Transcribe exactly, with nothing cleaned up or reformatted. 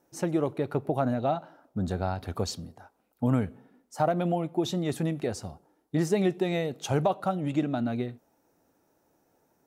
슬기롭게 극복하느냐가 문제가 될 것입니다. 오늘 사람의 몸을 입고 오신 예수님께서 일생일등의 절박한 위기를 만나게